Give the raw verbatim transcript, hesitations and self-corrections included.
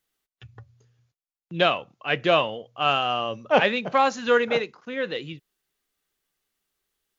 No, I don't. Um, I think Frost has already made it clear that he's